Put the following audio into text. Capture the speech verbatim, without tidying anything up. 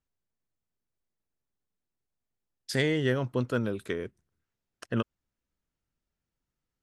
Sí, llega un punto en el que